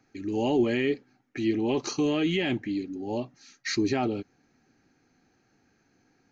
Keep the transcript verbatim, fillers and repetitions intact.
笔螺为笔螺科焰笔螺属下的